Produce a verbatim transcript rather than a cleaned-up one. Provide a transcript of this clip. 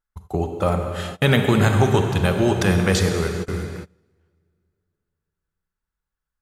akkuuttaan, ennen kuin hän hukutti ne uuteen vesiryöppyyn.